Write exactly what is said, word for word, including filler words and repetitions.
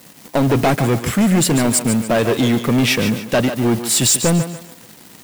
on the back of a previous announcement by the E U Commission that it would suspend